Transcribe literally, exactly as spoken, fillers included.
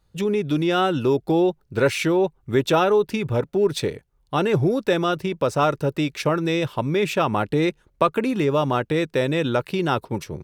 જુની દુનિયા, લોકો, દૃશ્યો, વિચારોથી ભરપૂર છે, અને હું તેમાંથી પસાર થતી ક્ષણને હંમેશા માટે, પકડી લેવા માટે તેને લખી નાંખું છું.